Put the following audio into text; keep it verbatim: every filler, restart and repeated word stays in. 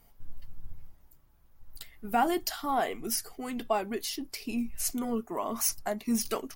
Valid time was coined by Richard T. Snodgrass and his daughter.